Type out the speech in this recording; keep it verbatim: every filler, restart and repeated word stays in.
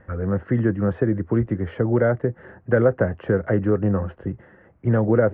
ma è figlio di una serie di politiche sciagurate dalla Thatcher ai giorni nostri, inaugurate